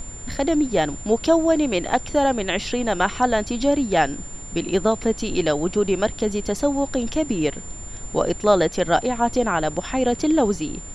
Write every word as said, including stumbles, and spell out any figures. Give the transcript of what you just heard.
خدميا مكون من أكثر من عشرين محلا تجاريا، بالإضافة إلى وجود مركز تسوق كبير وإطلالة رائعة على بحيرة اللوز